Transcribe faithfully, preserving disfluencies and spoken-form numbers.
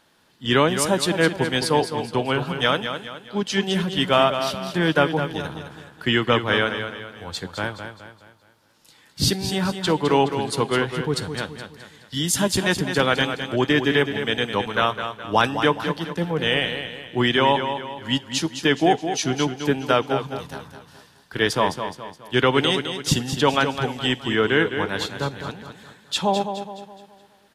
이런 사진을 보면서 운동을 하면 꾸준히 하기가 힘들다고 합니다. 그 이유가 과연 무엇일까요? 심리학적으로 분석을 해보자면 이 사진에 등장하는 모델들의 몸매는 너무나 완벽하기 때문에 오히려 위축되고 주눅든다고 합니다. 그래서 여러분이 진정한 동기부여를 원하신다면 처음